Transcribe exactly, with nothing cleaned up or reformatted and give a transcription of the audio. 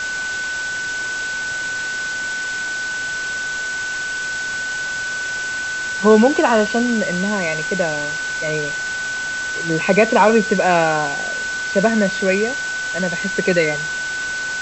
هو ممكن علشان إنها يعني كده يعني الحاجات العربي بتبقى شبهنا شوية، أنا باحس كده يعني.